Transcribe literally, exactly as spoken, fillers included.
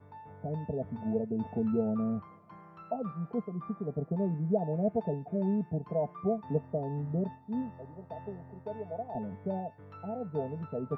sempre la figura del coglione. Oggi questo è difficile perché noi viviamo un'epoca in cui purtroppo l'offendersi è diventato un criterio morale, cioè ha ragione di solito